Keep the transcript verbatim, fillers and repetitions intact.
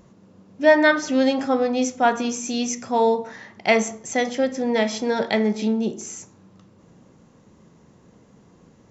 Vietnam's ruling Communist Party sees coal as central to national energy needs